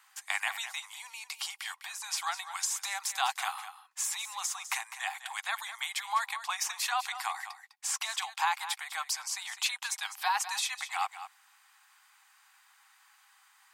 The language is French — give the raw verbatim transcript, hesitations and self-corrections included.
and everything you need to keep your business running with Stamps dot com. Seamlessly connect with every major marketplace and shopping cart. Schedule package pickups and see your cheapest and fastest shipping option.